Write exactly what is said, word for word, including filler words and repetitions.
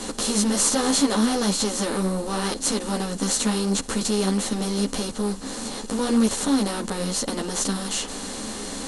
His moustache and eyelashes are all white, said one of the strange, pretty, unfamiliar people. The one with fine eyebrows and a moustache.